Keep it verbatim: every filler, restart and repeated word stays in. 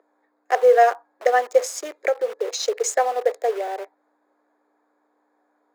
Aveva davanti a sé proprio un pesce che stavano per tagliare.